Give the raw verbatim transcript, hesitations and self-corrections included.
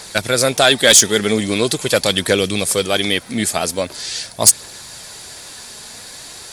reprezentáljuk. Első körben úgy gondoltuk, hogy hát adjuk elő a Dunaföldvári műfázban. Azt